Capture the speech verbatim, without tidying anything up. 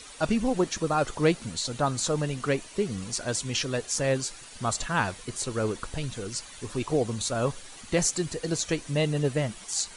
A people which without greatness have done so many great things, as Michelet says, must have its heroic painters, if we call them so, destined to illustrate men and events,